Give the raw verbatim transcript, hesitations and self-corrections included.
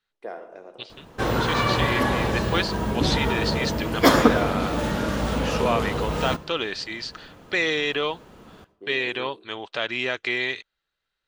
Claro, es verdad. Uh-huh. Sí, sí, sí. Y después, vos sí le decís de una manera suave y con tacto, le decís, pero, pero me gustaría que